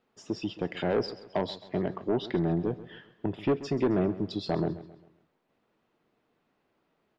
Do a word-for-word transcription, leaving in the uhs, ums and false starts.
setzte sich der Kreis aus einer Großgemeinde und vierzehn Gemeinden zusammen.